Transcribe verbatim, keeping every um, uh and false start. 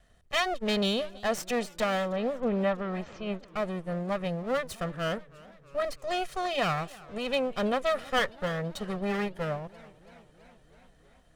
And Minnie, Esther's darling, who never received other than loving words from her, went gleefully off, leaving another heartburn to the weary girl.